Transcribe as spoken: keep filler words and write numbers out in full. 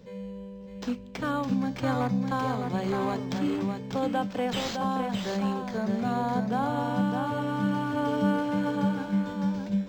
Que calma que ela tava, eu aqui toda apressada, encanada.